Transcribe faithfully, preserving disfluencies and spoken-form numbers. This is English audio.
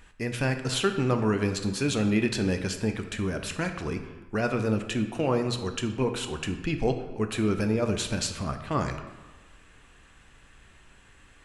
In fact, a certain number of instances are needed to make us think of two abstractly, rather than of two coins, or two books, or two people, or two of any other specified kind.